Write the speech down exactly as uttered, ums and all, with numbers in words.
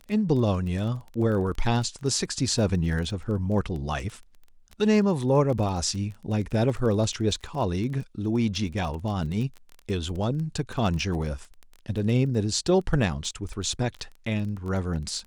In Bologna, where were passed the sixty-seven years of her mortal life, the name of Laura Bassi, like that of her illustrious colleague Luigi Galvani, is one to conjure with, and a name that is still pronounced with respect and reverence.